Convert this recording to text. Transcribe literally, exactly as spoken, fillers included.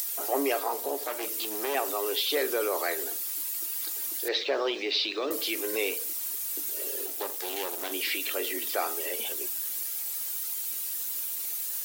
Première rencontre avec Guimer dans le ciel de Lorraine. L'escadrille des cigognes qui venait euh, d'obtenir de magnifiques résultats, mais avec